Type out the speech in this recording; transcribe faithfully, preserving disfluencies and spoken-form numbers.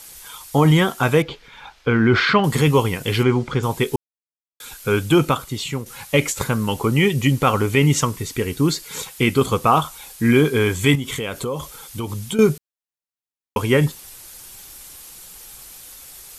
en lien avec euh, le chant grégorien. Et je vais vous présenter euh, deux partitions extrêmement connues. D'une part, le Veni Sancte Spiritus, et d'autre part, le euh, Veni Creator. Donc deux grégoriennes